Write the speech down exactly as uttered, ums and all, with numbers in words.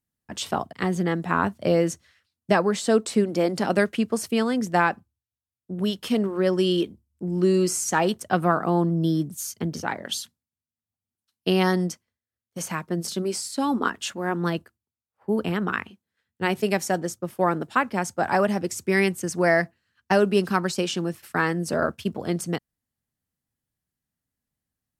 much felt as an empath is that we're so tuned into other people's feelings that we can really lose sight of our own needs and desires. And this happens to me so much where I'm like, who am I? And I think I've said this before on the podcast, but I would have experiences where I would be in conversation with friends or people intimate.